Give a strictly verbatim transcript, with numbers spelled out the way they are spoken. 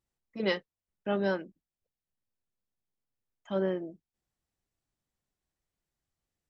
그냥 그러면 저는